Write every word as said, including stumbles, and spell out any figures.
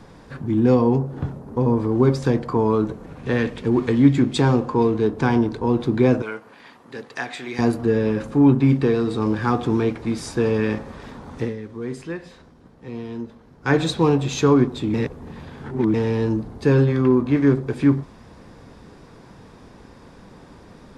below of a website called uh, a YouTube channel called uh, Tying It All Together, that actually has the full details on how to make this uh, uh, bracelet. And I just wanted to show it to you and tell you, give you a few